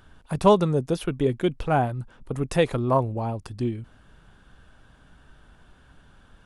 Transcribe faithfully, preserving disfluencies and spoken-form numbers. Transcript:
I told him that this would be a good plan, but would take a long while to do.